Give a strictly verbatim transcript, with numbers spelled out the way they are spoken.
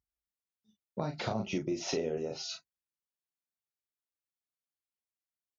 Why can't you be serious?